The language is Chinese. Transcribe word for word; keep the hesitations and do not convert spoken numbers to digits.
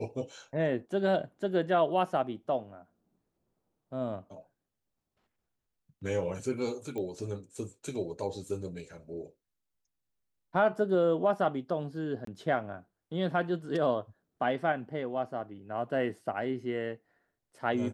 哎，这个这个叫 wasabi 冻啊，嗯，哦，没有哎，这个这个我真的这这个我倒是真的没看过。它这个 wasabi 冻是很呛啊，因为它就只有白饭配 wasabi，然后再撒一些柴鱼